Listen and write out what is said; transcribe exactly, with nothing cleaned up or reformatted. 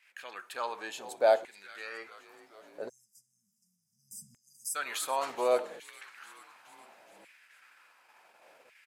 color televisions back in the day. And it's on your songbook.